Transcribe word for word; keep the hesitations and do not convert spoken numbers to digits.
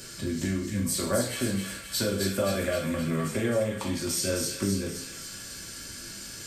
to do insurrection, so they thought they had him under a barrel. Jesus says, bring the